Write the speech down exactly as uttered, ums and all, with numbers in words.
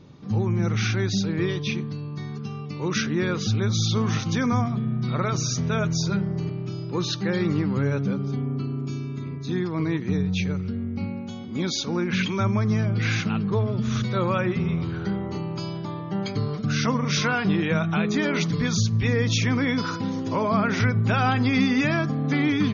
умершие свечи. Уж если суждено расстаться, пускай не в этот дивный вечер. Не слышно мне шагов твоих, шуршания одежд беспечных. О, ожидание ты